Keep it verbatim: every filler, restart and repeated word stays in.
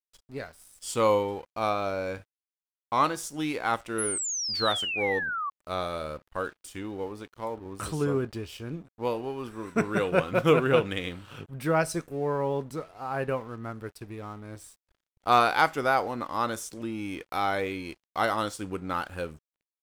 Yes. So, uh, honestly, after Jurassic World uh, Part two, what was it called? What was Clue Edition. Well, what was the real one? The real name? Jurassic World, I don't remember, to be honest. Uh, after that one, honestly, I I honestly would not have